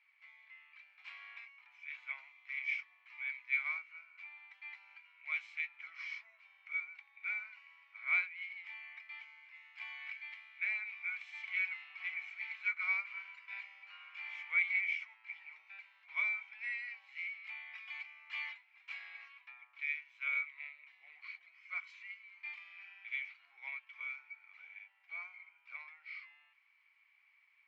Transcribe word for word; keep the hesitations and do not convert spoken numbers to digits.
faisant des choux, même des raveurs, moi cette choupe me ravit. Même si elle vous défrise grave, soyez choupinou, revenez-y. Goûtez à mon bon chou farci, et je vous rentrerai pas dans le chou.